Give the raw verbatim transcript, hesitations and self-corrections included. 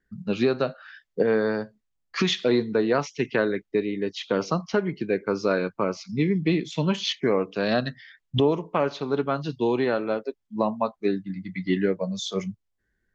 ya da e, kış ayında yaz tekerlekleriyle çıkarsan tabii ki de kaza yaparsın gibi bir sonuç çıkıyor ortaya. Yani doğru parçaları bence doğru yerlerde kullanmakla ilgili gibi geliyor bana sorun.